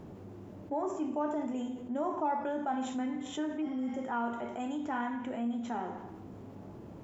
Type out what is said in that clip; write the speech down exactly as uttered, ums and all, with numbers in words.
Most importantly, no corporal punishment should be meted out at any time to any child.